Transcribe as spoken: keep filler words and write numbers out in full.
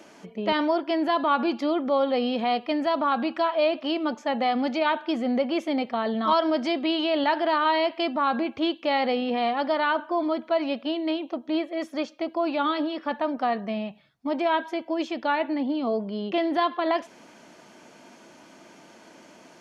तैमूर, किंजा भाभी झूठ बोल रही है। किंजा भाभी का एक ही मकसद है, मुझे आपकी जिंदगी से निकालना, और मुझे भी ये लग रहा है कि भाभी ठीक कह रही है। अगर आपको मुझ पर यकीन नहीं तो प्लीज इस रिश्ते को यहाँ ही खत्म कर दें, मुझे आपसे कोई शिकायत नहीं होगी। किंजा पलक